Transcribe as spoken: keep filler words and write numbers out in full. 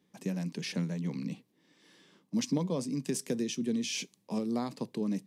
hát jelentősen lenyomni. Most maga az intézkedés ugyanis a láthatóan egy